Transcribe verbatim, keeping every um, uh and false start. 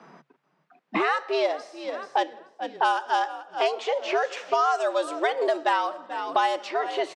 Appius, an, an uh, uh, ancient church father, was written about by a church historian.